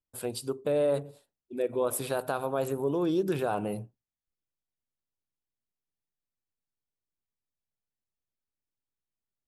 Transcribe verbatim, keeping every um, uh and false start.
frente do pé, o negócio já estava mais evoluído já, né?